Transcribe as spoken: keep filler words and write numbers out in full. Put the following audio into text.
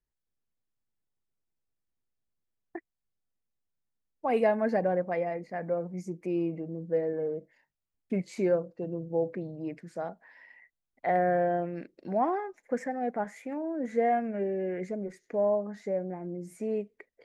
Moi également, j'adore les voyages, j'adore visiter de nouvelles euh, cultures, de nouveaux pays et tout ça. Euh, moi, concernant mes passions, j'aime euh, j'aime le sport, j'aime la musique,